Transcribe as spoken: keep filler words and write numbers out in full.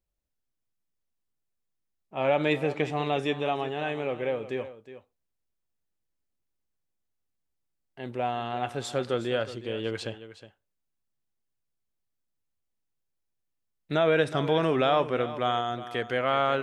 Ahora me dices que son las diez de la mañana y me lo creo, tío. En plan, haces sol todo el día, así que yo qué sé. No, a ver, está un poco nublado, pero en plan, que pega el